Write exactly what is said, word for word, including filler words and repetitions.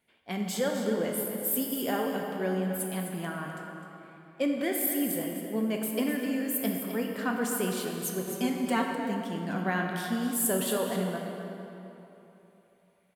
and Jill Lewis, C E O of Brilliance and Beyond. In this season, we'll mix interviews and great conversations with in-depth thinking around key social and emotional